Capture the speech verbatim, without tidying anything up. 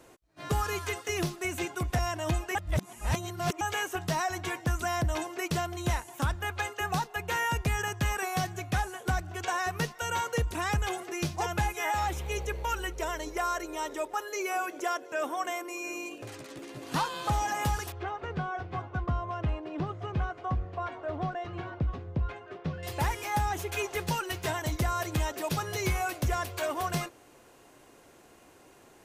गोरी चिट्टी हुंदी सी तू टैन हुंदी ऐ नागां दे स्टाइल च डिजाइन हुंदी जानी है साडे पिंड वध गया गेड़े तेरे अज कल लगदा है मित्तरां दी फैन हुंदी जानी है आशिकी च भुल जाण यारियां जो बल्लीए ओ जट होणे नी हम वाले अणखां दे नाल पुੱਤ मावां ने नी हुस्ना तो पट होणे नी पै गया आशिकी च भुल जाण यारियां जो बल्लीए ओ जट होणे।